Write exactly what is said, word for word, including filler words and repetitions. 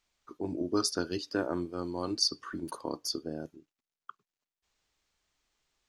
Um Oberster Richter am Vermont Supreme Court zu werden.